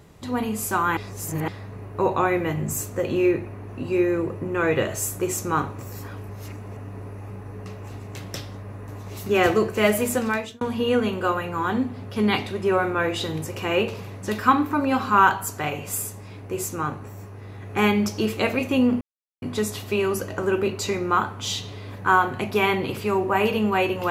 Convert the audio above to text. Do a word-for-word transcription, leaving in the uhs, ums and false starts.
to any signs or omens that you you notice this month. Yeah, look, there's this emotional healing going on. Connect with your emotions, okay? So come from your heart space this month. And if everything just feels a little bit too much, um, again, if you're waiting, waiting, waiting,